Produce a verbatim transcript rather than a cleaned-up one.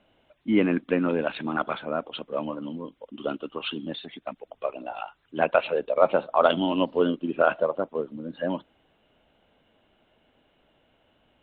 Y en el pleno de la semana pasada pues aprobamos de nuevo durante otros seis meses que tampoco paguen la, la tasa de terrazas. Ahora mismo no pueden utilizar las terrazas porque, como bien sabemos,